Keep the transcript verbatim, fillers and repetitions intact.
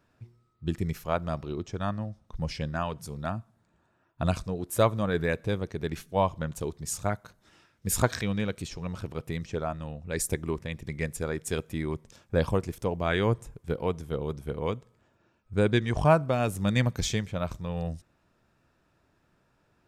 בלתי נפרד מהבריאות שלנו, כמו שינה או תזונה. אנחנו עוצבנו על ידי הטבע כדי לפרוח באמצעות משחק. משחק חיוני לכישורים החברתיים שלנו, להסתגלות, לאינטליגנציה, ליצירתיות, ליכולת לפתור בעיות, ועוד ועוד ועוד. ובמיוחד בזמנים הקשים שאנחנו